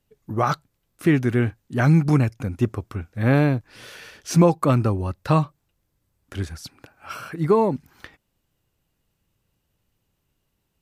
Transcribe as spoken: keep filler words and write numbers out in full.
락필드를 양분했던 딥퍼플. 예. 스모크 on the water 들으셨습니다. 아, 이거